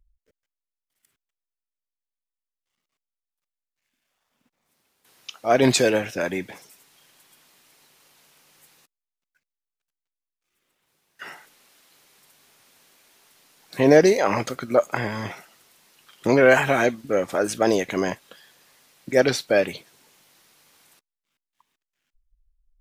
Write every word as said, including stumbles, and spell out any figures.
ايرين شيرر تقريبا. هنري اعتقد لا، هنري رايح لعب في اسبانيا كمان. جاريث باري.